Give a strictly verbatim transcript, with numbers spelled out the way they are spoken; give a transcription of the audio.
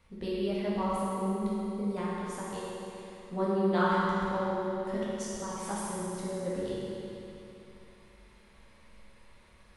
The baby at her bosom moaned and yapped of sucking. One knew not how to pull, couldn't supply sustenance to another being.